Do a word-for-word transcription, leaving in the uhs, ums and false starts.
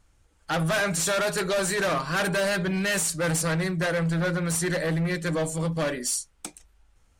اول انتشارات گازی را هر دهه به نصف برسانیم در امتداد مسیر علمی توافق پاریس.